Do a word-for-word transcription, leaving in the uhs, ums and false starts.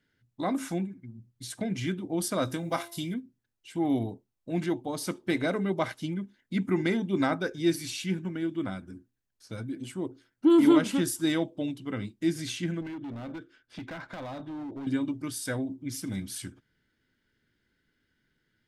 Lá no fundo, escondido, ou sei lá, tem um barquinho, tipo, onde eu possa pegar o meu barquinho, ir pro meio do nada e existir no meio do nada, sabe? E, tipo, eu acho que esse daí é o ponto pra mim. Existir no meio do nada, ficar calado, olhando pro céu em silêncio.